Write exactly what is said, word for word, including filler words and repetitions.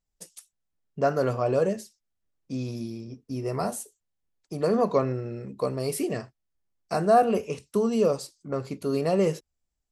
dando los valores y, y demás. Y lo mismo con, con medicina. Anda a darle estudios longitudinales